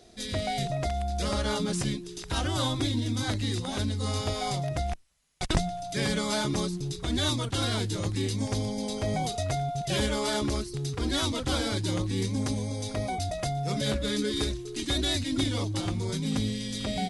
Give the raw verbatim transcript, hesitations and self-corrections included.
Doramasi, Aro Minimaki, one go. Pero hemos, Onyambo Toya jogging. Pero hemos, Onyambo Toya jogging. Yo me baby, Kitchen Niro Pamoni.